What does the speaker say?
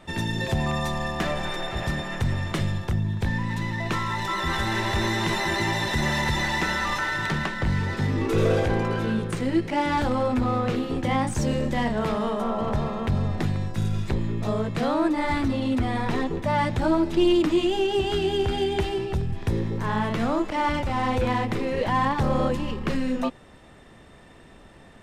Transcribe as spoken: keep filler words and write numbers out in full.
いつか思い出すだろう、大人になった時にあの輝く青い海